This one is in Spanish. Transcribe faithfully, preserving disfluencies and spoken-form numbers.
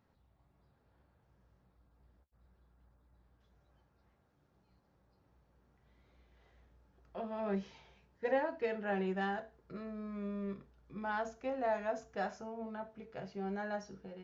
Ay, creo que en realidad, mm, más que le hagas caso a una aplicación a la sugerencia,